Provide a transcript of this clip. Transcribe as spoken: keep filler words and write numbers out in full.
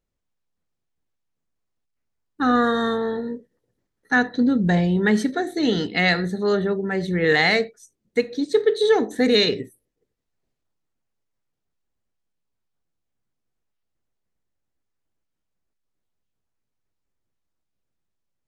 Ah, tá tudo bem. Mas, tipo assim, é, você falou jogo mais relax. De Que tipo de jogo seria esse?